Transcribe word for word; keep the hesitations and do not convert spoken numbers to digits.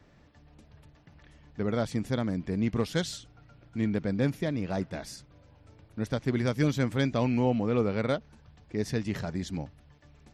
De verdad, sinceramente, ni procés, ni independencia, ni gaitas. Nuestra civilización se enfrenta a un nuevo modelo de guerra, que es el yihadismo.